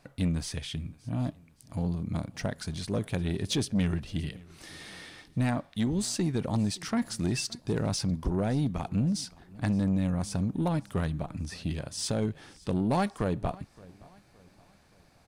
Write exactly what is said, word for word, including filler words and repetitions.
in the session, right? All of my tracks are just located here. It's just mirrored here. Now, you will see that on this tracks list, there are some grey buttons, and then there are some light grey buttons here. So the light grey button